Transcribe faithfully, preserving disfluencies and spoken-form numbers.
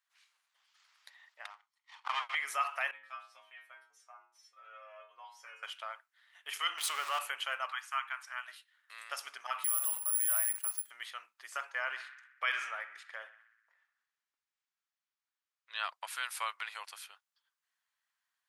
Ja, aber wie gesagt, deine Kraft ist auf jeden Fall interessant äh, und auch sehr, sehr stark. Ich würde mich sogar dafür entscheiden, aber ich sage ganz ehrlich, mhm. das mit dem Haki war doch dann wieder eine Klasse für mich und ich sag dir ehrlich, beide sind eigentlich geil. Ja, auf jeden Fall bin ich auch dafür.